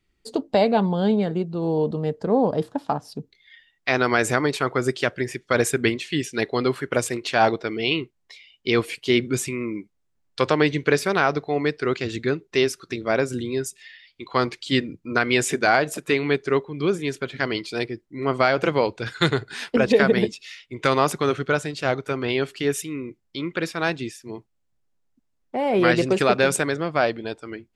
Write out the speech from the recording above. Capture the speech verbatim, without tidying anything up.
Se tu pega a manha ali do, do metrô, aí fica fácil. É, não, mas realmente é uma coisa que a princípio parece ser bem difícil, né? Quando eu fui pra Santiago também, eu fiquei, assim, totalmente impressionado com o metrô, que é gigantesco, tem várias linhas, enquanto que na minha cidade você tem um metrô com duas linhas praticamente, né? Que uma vai e outra volta, praticamente. Então, nossa, quando eu fui pra Santiago também, eu fiquei, assim, impressionadíssimo. É, e aí Imagino depois que que lá deve tu. ser a mesma vibe, né, também.